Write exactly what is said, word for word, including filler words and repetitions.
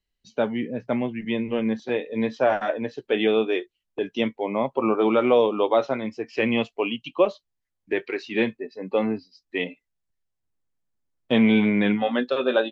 está, estamos viviendo en ese, en esa, en ese periodo de, del tiempo, ¿no? Por lo regular lo, lo basan en sexenios políticos de presidentes. Entonces, este, en el momento de la